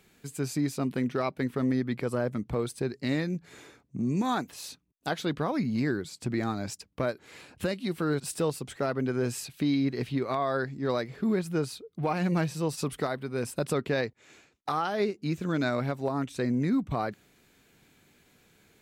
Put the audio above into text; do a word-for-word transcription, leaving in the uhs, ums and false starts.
to see something dropping from me because I haven't posted in months. Actually, probably years, to be honest. But thank you for still subscribing to this feed. If you are, you're like, who is this? Why am I still subscribed to this? That's okay. I, Ethan Renault, have launched a new podcast.